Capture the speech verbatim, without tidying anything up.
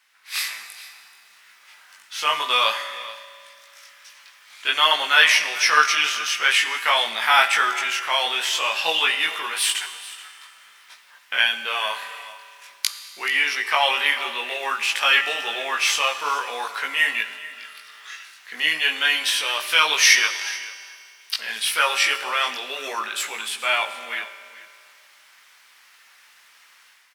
Some of the denominational churches, especially we call them the high churches, call this uh, Holy Eucharist. And uh, we usually call it either the Lord's table, the Lord's Supper, or communion. Communion means uh, fellowship. And it's fellowship around the Lord is what it's about when we